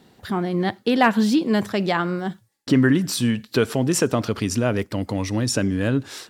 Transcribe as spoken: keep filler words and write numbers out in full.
Après, on a une, élargi notre gamme. Kimberly, tu as fondé cette entreprise-là avec ton conjoint Samuel.